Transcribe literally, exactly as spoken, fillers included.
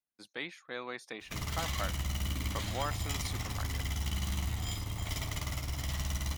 Base railway station car park from Morrisons Supermarket.